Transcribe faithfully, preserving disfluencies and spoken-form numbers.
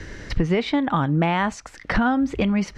Position on masks comes in response